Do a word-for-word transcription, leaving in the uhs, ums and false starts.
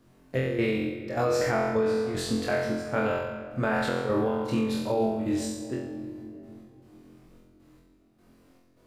a Dallas Cowboys Houston Texans kind of matchup where one team's always the